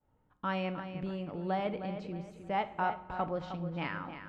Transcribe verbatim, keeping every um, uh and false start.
I am being led into Set Up Publishing now.